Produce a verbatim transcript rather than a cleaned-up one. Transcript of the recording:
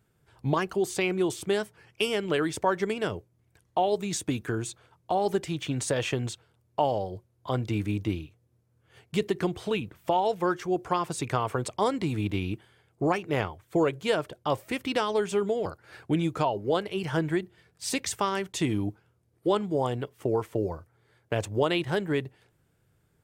Michael Samuel Smith, and Larry Spargimino. All these speakers, all the teaching sessions, all on D V D. Get the complete Fall Virtual Prophecy Conference on D V D right now for a gift of fifty dollars or more when you call one eight hundred, six five two, one one four four. That's one eight hundred,